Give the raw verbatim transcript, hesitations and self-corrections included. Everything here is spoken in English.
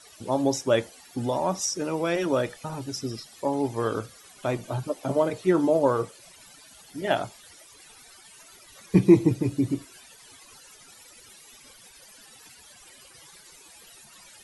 almost like loss in a way, like, oh, this is over. I I, I want to hear more. Yeah.